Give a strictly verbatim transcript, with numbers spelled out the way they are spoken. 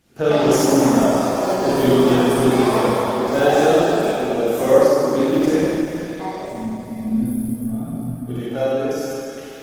있습니다. If you look at the title, the first,